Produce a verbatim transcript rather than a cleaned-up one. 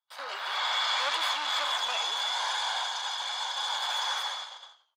Please, you'll just use this way.